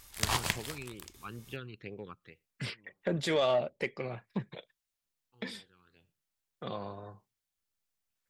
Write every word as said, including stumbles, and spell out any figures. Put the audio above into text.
그래서 적응이 완전히 된 것 같아. 음. 현지화 됐구나. 어, 맞아, 맞아. 어,